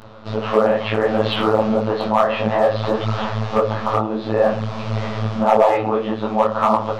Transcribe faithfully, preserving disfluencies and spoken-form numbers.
The furniture in this room that this Martian has to put the clues in. My language is a more complicated